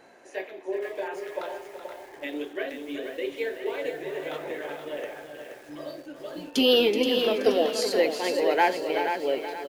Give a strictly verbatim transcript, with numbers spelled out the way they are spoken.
Second quarter basketball. And with Redfield, they care quite a bit about their athletics. Damn, he got the most sick. Thank God, that's what I